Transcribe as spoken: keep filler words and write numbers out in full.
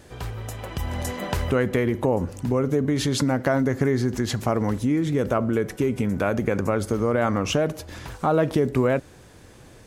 Το εταιρικό. Μπορείτε επίσης να κάνετε χρήση της εφαρμογής για τάμπλετ και κινητά, την κατεβάζετε δωρεάν ως Earth, αλλά και του Earth